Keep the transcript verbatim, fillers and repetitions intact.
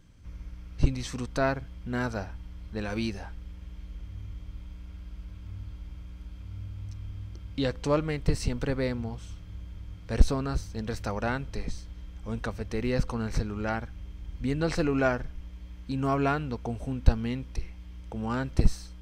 sin disfrutar nada de la vida. Y actualmente siempre vemos personas en restaurantes o en cafeterías con el celular, viendo el celular y no hablando conjuntamente como antes